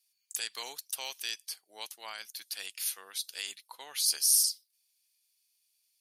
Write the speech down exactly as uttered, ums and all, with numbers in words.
They both thought it worthwhile to take first aid courses.